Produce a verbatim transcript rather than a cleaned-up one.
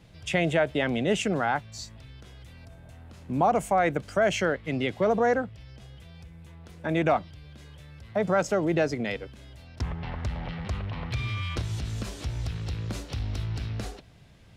change out the ammunition racks, modify the pressure in the equilibrator, and you're done. Hey presto, redesignated.